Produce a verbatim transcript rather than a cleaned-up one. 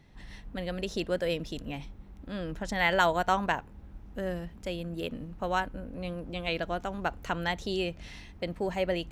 มันก็ไม่ได้คิดว่าตัวเองผิดไงอืมเพราะฉะนั้นเราก็ต้องแบบเออใจเย็นๆเพราะว่ายังยังไงเราก็ต้องแบบทำหน้าที่เป็นผู้ให้บริ